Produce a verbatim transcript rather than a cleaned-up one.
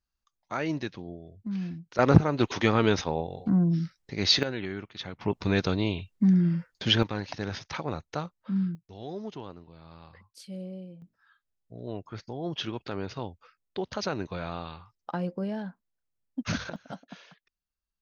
아이인데도 음, 다른 사람들 구경하면서 음, 되게 시간을 여유롭게 잘 보- 보내더니 음, 두 시간 반 기다려서 타고 났다? 음. 너무 좋아하는 거야. 그치. 어, 그래서 너무 즐겁다면서 또 타자는 거야. 아이고야.